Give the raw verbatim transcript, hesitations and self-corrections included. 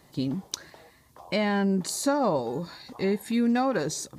And so, if you notice,